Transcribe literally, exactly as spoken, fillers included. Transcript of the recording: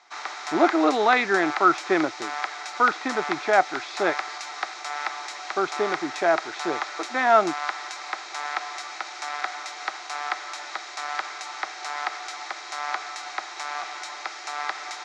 Look a little later in First Timothy. First Timothy chapter six. First Timothy chapter six. Put down